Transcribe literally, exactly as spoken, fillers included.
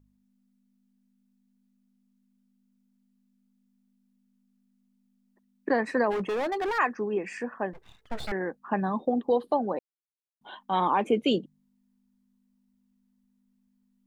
是的是的，我觉得那个蜡烛也是很就是很能烘托氛围。嗯，而且自己